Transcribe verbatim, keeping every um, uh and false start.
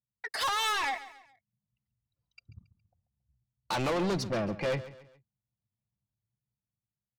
Car! I know it looks bad, okay?